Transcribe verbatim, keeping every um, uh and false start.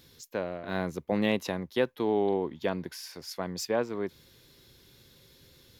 Ста э, заполняете анкету, "Яндекс" с вами связывает